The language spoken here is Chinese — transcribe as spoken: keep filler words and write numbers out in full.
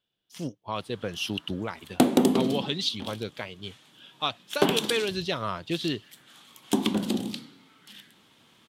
赋啊这本书读来的啊，我很喜欢这个概念啊。三元悖论是这样啊，就是